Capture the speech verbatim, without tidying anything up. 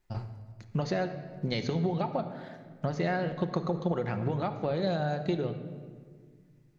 Nó sẽ nhảy xuống vuông góc á, nó sẽ có có, có, có một đường thẳng vuông góc với ờ, cái đường